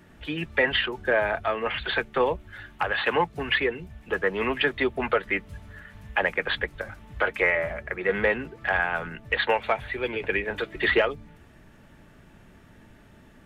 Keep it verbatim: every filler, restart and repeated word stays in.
Aquí penso que el nostre sector ha de ser molt conscient de tenir un objectiu compartit en aquest aspecte, perquè, evidentment, eh, és molt fàcil amb la intel·ligència artificial